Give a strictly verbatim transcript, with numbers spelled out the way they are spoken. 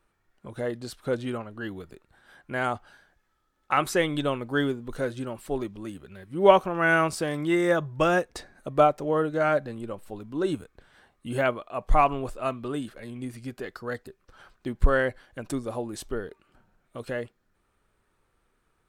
Okay, just because you don't agree with it. Now, I'm saying you don't agree with it because you don't fully believe it. Now, if you're walking around saying, yeah, but about the word of God, then you don't fully believe it. You have a problem with unbelief, and you need to get that corrected through prayer and through the Holy Spirit. Okay?